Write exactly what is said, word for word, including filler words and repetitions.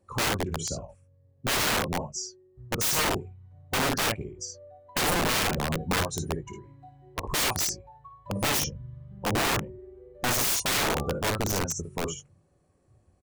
corrected herself, not at once, but slowly, over decades. Every line on it marks a victory, a prophecy, a vision, a warning. There's a spiral that represents the first